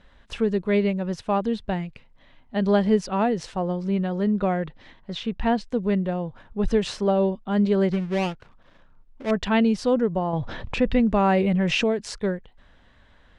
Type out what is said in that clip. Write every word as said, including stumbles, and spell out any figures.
through the grating of his father's bank, and let his eyes follow Lena Lingard as she passed the window with her slow, undulating walk, or Tiny Soderball tripping by in her short skirt.